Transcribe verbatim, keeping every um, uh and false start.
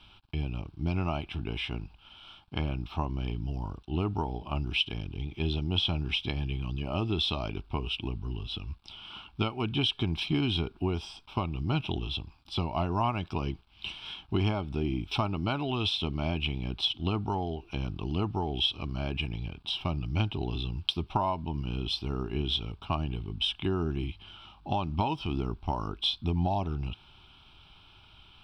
in a Mennonite tradition and from a more liberal understanding is a misunderstanding on the other side of post-liberalism that would just confuse it with fundamentalism. So ironically, we have the fundamentalists imagining it's liberal and the liberals imagining it's fundamentalism. The problem is there is a kind of obscurity on both of their parts. The modernists